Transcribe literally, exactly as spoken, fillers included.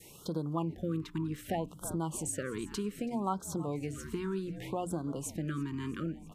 to that one point when you felt it's necessary? Do you think in Luxembourg is very present this phenomenon?